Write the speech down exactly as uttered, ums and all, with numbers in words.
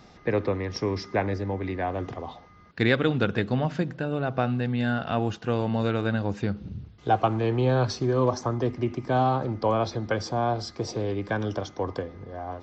pero también sus planes de movilidad al trabajo. Quería preguntarte, ¿cómo ha afectado la pandemia a vuestro modelo de negocio? La pandemia ha sido bastante crítica en todas las empresas que se dedican al transporte. Ya